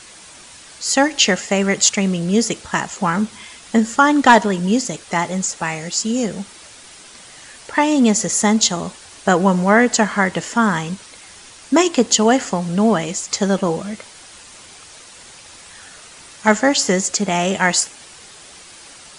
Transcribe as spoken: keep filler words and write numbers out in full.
Search your favorite streaming music platform and find godly music that inspires you. Praying is essential, but when words are hard to find, make a joyful noise to the Lord. Our verses today are